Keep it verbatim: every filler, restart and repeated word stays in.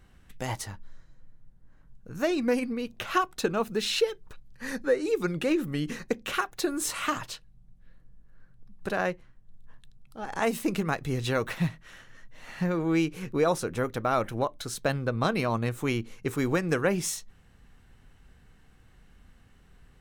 Better. They made me captain of the ship. They even gave me a captain's hat. But I... I think it might be a joke. We we also joked about what to spend the money on if we if we win the race.